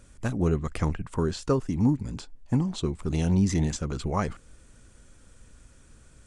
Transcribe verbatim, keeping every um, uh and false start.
That would have accounted for his stealthy movements and also for the uneasiness of his wife.